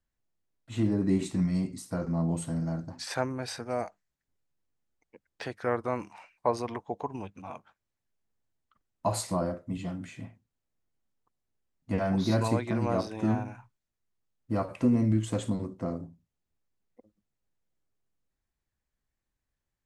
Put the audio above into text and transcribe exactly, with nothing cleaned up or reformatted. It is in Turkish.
Bir şeyleri değiştirmeyi isterdim abi o senelerde. Sen mesela tekrardan hazırlık okur muydun abi? Asla yapmayacağım bir şey. O Yani sınava gerçekten girmezdin yani. yaptığım yaptığım en büyük saçmalıktı abi.